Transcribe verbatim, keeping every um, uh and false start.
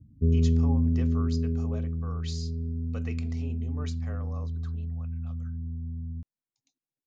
Each poem differs in poetic verse, but they contain numerous parallels between one another.